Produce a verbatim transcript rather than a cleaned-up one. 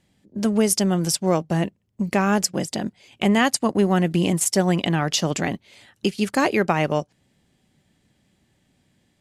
the wisdom of this world, but God's wisdom. And that's what we want to be instilling in our children. If you've got your Bible,